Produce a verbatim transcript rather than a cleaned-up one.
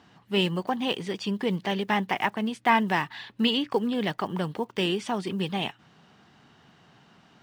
về mối quan hệ giữa chính quyền Taliban tại Afghanistan và Mỹ cũng như là cộng đồng quốc tế sau diễn biến này ạ?